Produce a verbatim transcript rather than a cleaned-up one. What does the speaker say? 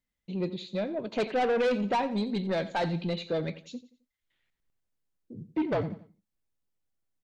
diye düşünüyorum ama tekrar oraya gider miyim bilmiyorum sadece güneş görmek için. Bilmiyorum.